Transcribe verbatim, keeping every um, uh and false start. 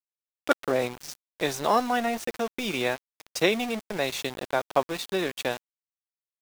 BookBrains is an online encyclopedia containing information about published literature.